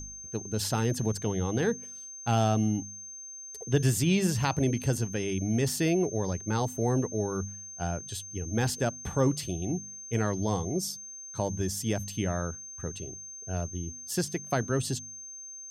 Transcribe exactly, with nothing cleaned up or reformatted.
the, the science of what's going on there. Um, the disease is happening because of a missing or like malformed or uh, just you know messed up protein in our lungs called the C F T R protein, uh, the cystic fibrosis